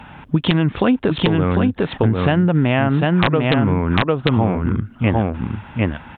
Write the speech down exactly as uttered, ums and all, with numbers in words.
We can inflate this we balloon, can inflate this balloon and send the man, send out, the man of the moon, out of the moon, home, in home in it.